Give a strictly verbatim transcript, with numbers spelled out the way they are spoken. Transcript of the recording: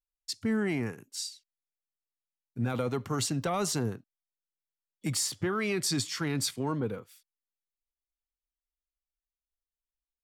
experience. And that other person doesn't. Experience is transformative.